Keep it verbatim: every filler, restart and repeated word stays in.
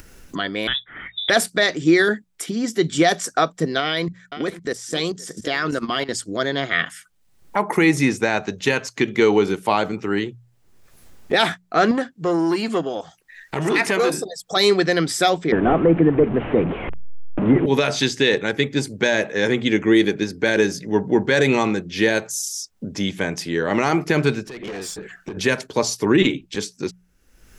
my man. Best bet here, tease the Jets up to nine with the Saints down to minus one and a half. How crazy is that? The Jets could go, was it five and three? Yeah, unbelievable. I'm really Zach tempted. Wilson is playing within himself here. Not making a big mistake. Well, that's just it. And I think this bet, I think you'd agree that this bet is, we're we're betting on the Jets defense here. I mean, I'm tempted to take yes. the Jets plus three. Just this.